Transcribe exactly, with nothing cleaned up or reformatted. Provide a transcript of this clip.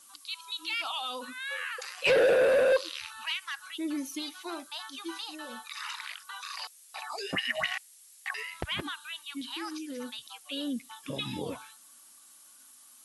Kitty cat. Oh. Grandma brings you seafood, make you fit. Grandma bring you carrot juice, make you big.